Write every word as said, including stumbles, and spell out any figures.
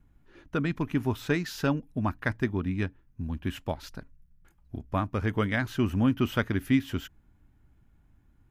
Também porque vocês são uma categoria muito exposta. O Papa reconhece os muitos sacrifícios